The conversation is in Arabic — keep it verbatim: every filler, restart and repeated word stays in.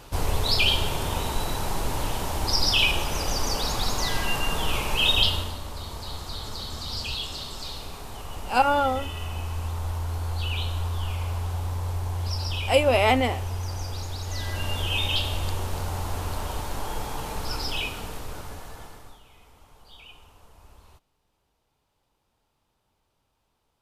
اه ايوه انا.